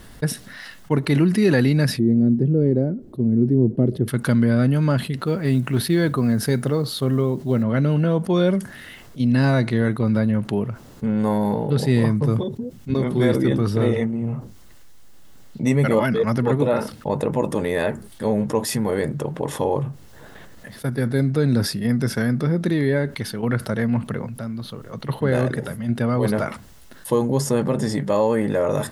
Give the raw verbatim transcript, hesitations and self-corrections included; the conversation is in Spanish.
Es porque el ulti de la Lina, si bien antes lo era, con el último parche fue cambiado a daño mágico e inclusive con el cetro solo, bueno, gana un nuevo poder y nada que ver con daño puro. No. Lo siento, no Me perdí pudiste el pasar. premio. Dime que Pero va a bueno, haber no te otra, preocupes. otra oportunidad con un próximo evento, por favor. Estate atento en los siguientes eventos de trivia que seguro estaremos preguntando sobre otro juego que Dale. también te va a Bueno, gustar. fue un gusto haber participado y la verdad